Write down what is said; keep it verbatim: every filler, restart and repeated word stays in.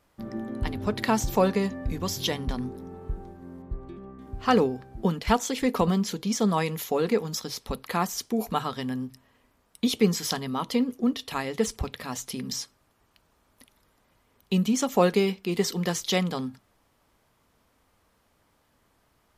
Eine Podcast-Folge übers Gendern. Hallo und herzlich willkommen zu dieser neuen Folge unseres Podcasts Buchmacherinnen. Ich bin Susanne Martin und Teil des Podcast-Teams. In dieser Folge geht es um das Gendern.